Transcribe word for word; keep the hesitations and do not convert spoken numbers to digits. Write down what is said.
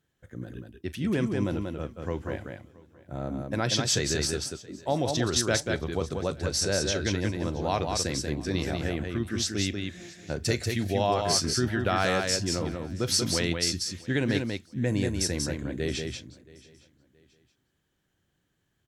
recommended. If you, if you implement, implement a, a program, program um, and I should, and I should say, say this, this, this almost, almost irrespective of what the blood test says, you're going to implement a lot of the same things anyhow. Hey, improve your sleep, uh, take a few walks, improve your diets, you know, lift some weights. You're going to make many of the same recommendations.